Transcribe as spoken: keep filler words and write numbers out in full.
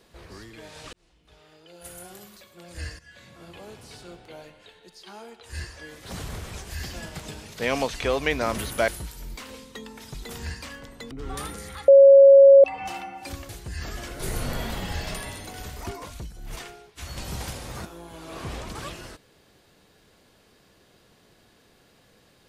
They almost killed me, now I'm just back.